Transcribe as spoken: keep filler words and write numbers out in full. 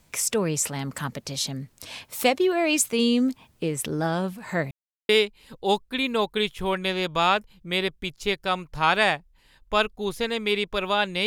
Story Slam competition. February's theme is Love Hurt. ते ओह्कड़ी नौकरी छोड़ने दे बाद मेरे पिच्छें कम्म थाह्‌र ऐ, पर कुसै ने मेरी परवाह् नेईं